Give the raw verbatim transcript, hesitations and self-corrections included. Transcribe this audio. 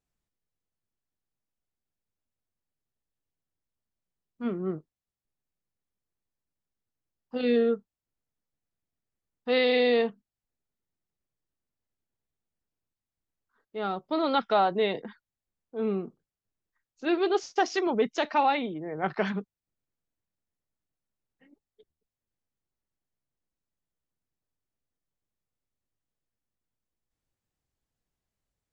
うんうん。へえ、へえ。いや、このなんかね、うん。ズームの写真もめっちゃ可愛いね、なんか。